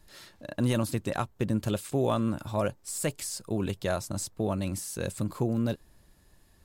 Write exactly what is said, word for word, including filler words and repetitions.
En genomsnittlig app i din telefon har sex olika såna spårningsfunktioner.